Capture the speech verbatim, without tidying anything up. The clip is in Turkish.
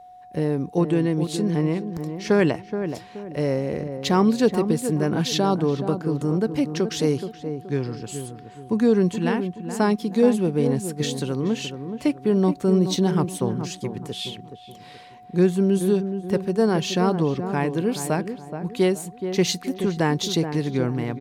Ee, o dönem ee, için o dönem hani, hani şöyle, şöyle e, Çamlıca Tepesi'nden aşağı doğru bakıldığında pek çok şey görürüz. Bu görüntüler sanki göz bebeğine sıkıştırılmış, tek bir noktanın içine hapsolmuş gibidir. Gözümüzü tepeden aşağı doğru kaydırırsak bu kez çeşitli türden çiçekleri görmeye